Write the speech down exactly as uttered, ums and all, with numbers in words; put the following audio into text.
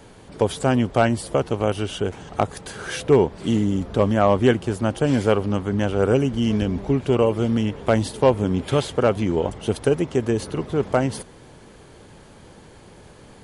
Powstaniu państwa towarzyszy akt chrztu i to miało wielkie znaczenie zarówno w wymiarze religijnym, kulturowym i państwowym i to sprawiło, że wtedy, kiedy struktur państw